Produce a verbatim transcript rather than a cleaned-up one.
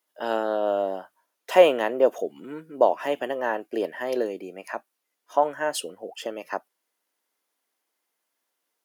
เอ่อถ้าอย่างงั้นเดี๋ยวผมบอกให้พนักงานเปลี่ยนให้เลยดีไหมครับห้องห้าศูนย์หกใช่ไหมครับ